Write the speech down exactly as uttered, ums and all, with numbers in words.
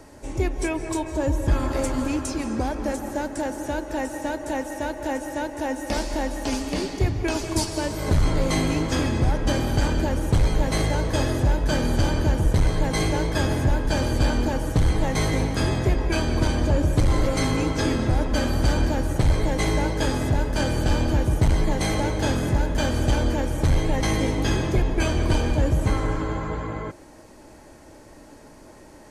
Te preocupação, ele te bota, saca, saca, saca, saca, saca, saca, sem te preocupação, ele te bota, saca, saca, saca, saca, saca, saca, saca, saca, saca, saca, sem te preocupação, ele te bota, saca, saca, saca, saca, saca, saca, saca, saca, saca, saca, sem te preocupação.